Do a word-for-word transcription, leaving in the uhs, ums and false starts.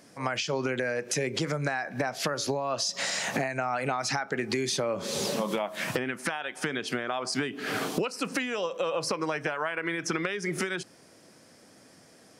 on my shoulder to to give him that that first loss, and uh, you know I was happy to do so. Oh God! And an emphatic finish, man. Obviously, what's the feel of something like that, right? I mean, it's an amazing finish.